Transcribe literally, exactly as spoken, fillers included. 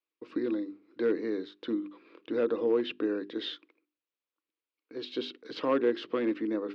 feeling there is to to have the Holy Spirit. Just it's just it's hard to explain if you never